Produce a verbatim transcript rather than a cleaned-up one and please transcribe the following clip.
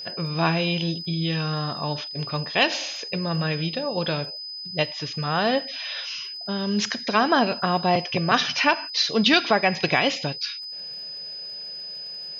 weil ihr auf dem Kongress immer mal wieder oder letztes Mal ähm, Skriptdrama-Arbeit gemacht habt und Jörg war ganz begeistert.